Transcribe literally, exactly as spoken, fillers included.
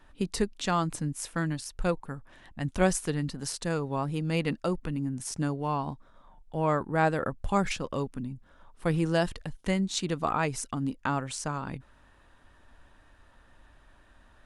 He took Johnson's furnace poker and thrust it into the stove while he made an opening in the snow wall, or rather a partial opening, for he left a thin sheet of ice on the outer side.